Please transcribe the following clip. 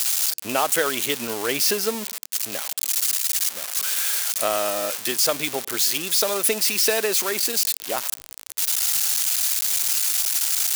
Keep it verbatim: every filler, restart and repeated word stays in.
Not very hidden racism? No. No. Uh, did some people perceive some of the things he said as racist? Yeah.